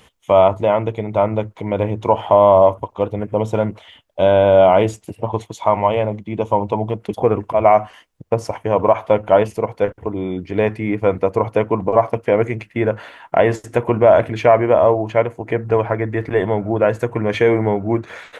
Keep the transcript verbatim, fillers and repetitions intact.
فهتلاقي عندك ان انت عندك ملاهي تروحها. فكرت ان انت مثلا آه، عايز تاخد فسحه معينه جديده، فانت ممكن تدخل القلعه تتفسح فيها براحتك. عايز تروح تاكل جيلاتي فانت تروح تاكل براحتك في اماكن كتيره. عايز تاكل بقى اكل شعبي بقى ومش عارف وكبده والحاجات دي تلاقي موجود. عايز تاكل مشاوي موجود.